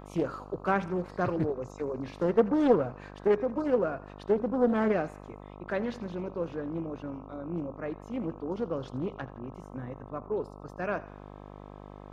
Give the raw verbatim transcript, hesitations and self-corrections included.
всех, у каждого второго сегодня, что это было, что это было, что это было на Аляске. И, конечно же, мы тоже не можем мимо пройти, мы тоже должны ответить на этот вопрос, постараться.